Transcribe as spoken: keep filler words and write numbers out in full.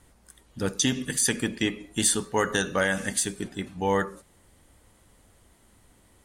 The Chief Executive is supported by an Executive Board.